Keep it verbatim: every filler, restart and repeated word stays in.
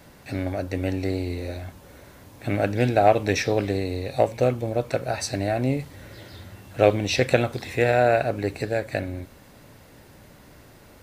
كانوا مقدمين لي كانوا مقدمين لي عرض شغل افضل بمرتب احسن يعني، رغم ان الشركة اللي انا كنت فيها قبل كده كان